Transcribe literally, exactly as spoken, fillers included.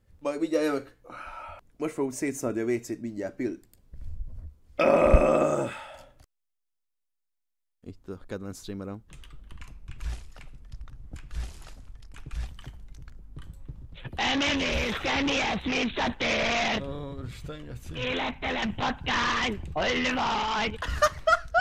Majd mindjárt jövök. Most fogunk szétszarni a vécét mindjárt, pill. Itt a kedvenc streamerem. Emelészkednihez visszatér! Ó, Isten, élettelen patkány! Hol vagy?